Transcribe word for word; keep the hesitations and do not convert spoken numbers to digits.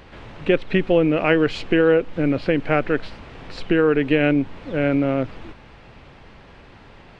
gets people in the Irish spirit and the Saint Patrick's spirit again, and uh,